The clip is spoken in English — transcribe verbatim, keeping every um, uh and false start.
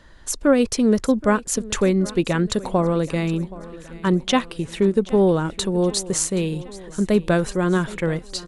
Aspirating little brats of twins began to quarrel again, and Jackie threw the ball out towards the sea, and they both ran after it.